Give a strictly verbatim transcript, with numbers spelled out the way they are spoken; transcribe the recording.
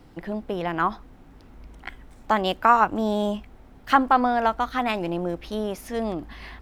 ครึ่งปีแล้วเนาะตอนนี้ก็มีคำประเมินแล้วก็คะแนนอยู่ในมือพี่ซึ่ง